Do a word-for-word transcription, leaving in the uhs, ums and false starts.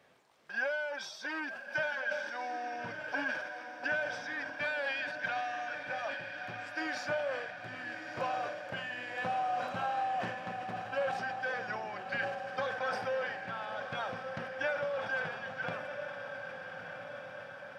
Biežite, ljudi, biežite iz grada, stiže ekipa pijana. Bježite, ljudi, dok postoji nada, jer ovdje igra